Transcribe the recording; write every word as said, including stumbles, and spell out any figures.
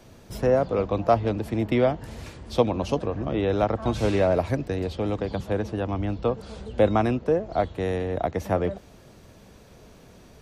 Sea, pero el contagio en definitiva somos nosotros, ¿no? Y es la responsabilidad de la gente, y eso es lo que hay que hacer, ese llamamiento permanente a que, a que se adecue.